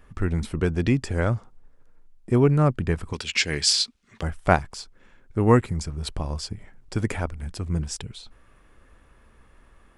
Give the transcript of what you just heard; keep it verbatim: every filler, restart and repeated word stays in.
prudence forbid the detail, it would not be difficult to trace, by facts, the workings of this policy to the cabinets of ministers.